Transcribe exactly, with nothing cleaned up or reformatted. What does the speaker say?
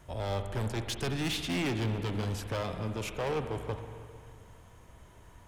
O piąta czterdzieści jedziemy do Gdańska do szkoły, bo